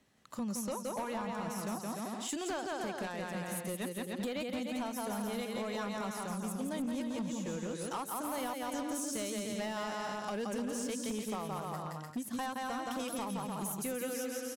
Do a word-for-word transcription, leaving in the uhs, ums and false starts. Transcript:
Konusu oryantasyon. Şunu da tekrar etmek isterim. Gerek meditasyon, gerek oryantasyon. Biz bunları niye konuşuyoruz? Aslında yaptığımız şey veya aradığımız şey keyif almak. Biz hayattan keyif almak istiyoruz.